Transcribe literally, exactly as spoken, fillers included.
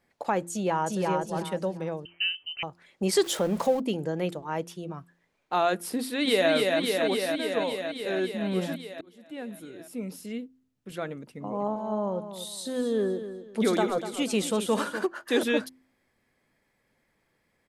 会计啊这些完全都没有。啊，你是纯 coding 的那种 I T 吗？啊、呃，其实也也也我是那种呃，我是我是电子信息，不知道你们听过？哦，是不知道，具体说说。就是